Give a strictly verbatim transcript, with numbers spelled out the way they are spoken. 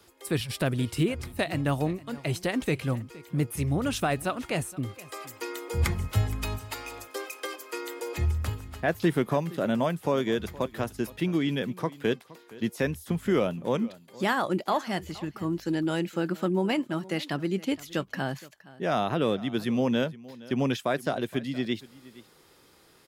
Zwischen Stabilität, Veränderung und echter Entwicklung. Mit Simone Schweizer und Gästen. Herzlich willkommen zu einer neuen Folge des Podcastes Pinguine im Cockpit, Lizenz zum Führen und... Ja, und auch herzlich willkommen zu einer neuen Folge von Moment noch, der Stabilitätsjobcast. Ja, hallo, liebe Simone. Simone Schweizer, alle für die, die dich